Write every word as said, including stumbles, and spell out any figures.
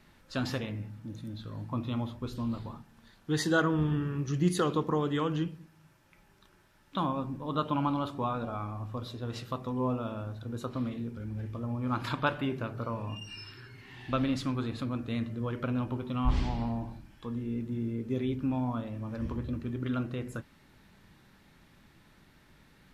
siamo sereni, nel senso continuiamo su quest'onda qua. Dovessi dare un giudizio alla tua prova di oggi? No, ho dato una mano alla squadra, forse se avessi fatto gol sarebbe stato meglio, poi magari parliamo di un'altra partita, però va benissimo così, sono contento, devo riprendere un pochettino un po' di, di, di ritmo e magari un pochettino più di brillantezza.